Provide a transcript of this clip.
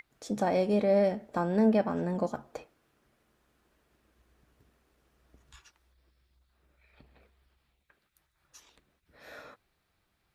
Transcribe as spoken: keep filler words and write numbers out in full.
진짜 아기를 낳는 게 맞는 것 같아.